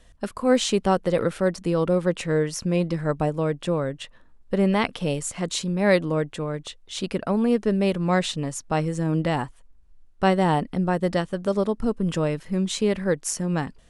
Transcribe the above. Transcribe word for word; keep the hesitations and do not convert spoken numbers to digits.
Of course she thought that it referred to the old overtures made to her by Lord George, but in that case, had she married Lord George, she could only have been made a marchioness by his own death. By that, and by the death of the little Popenjoy of whom she had heard so much.